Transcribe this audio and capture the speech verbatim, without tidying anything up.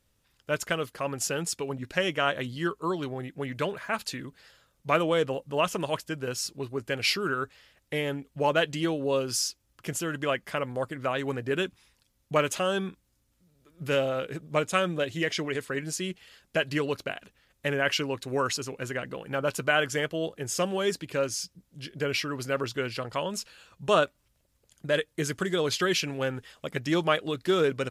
That's kind of common sense. But when you pay a guy a year early, when you, when you don't have to, by the way, the, the last time the Hawks did this was with Dennis Schroeder. And while that deal was considered to be like kind of market value when they did it, by the time the by the time that he actually would hit free agency, that deal looked bad. And it actually looked worse as, as it got going. Now, that's a bad example in some ways because Dennis Schroeder was never as good as John Collins. But that is a pretty good illustration when like a deal might look good, but